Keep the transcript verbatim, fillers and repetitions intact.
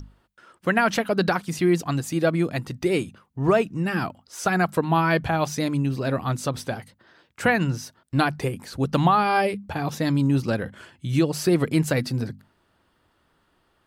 For now, check out the docuseries on the C W, and today, right now, sign up for My Pal Sammy newsletter on Substack. Trends, not takes. With the My Pal Sammy newsletter, you'll savor insights into the